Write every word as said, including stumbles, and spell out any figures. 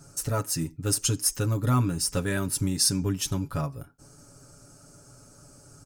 rejestracji wesprzeć stenogramy, stawiając mi symboliczną kawę.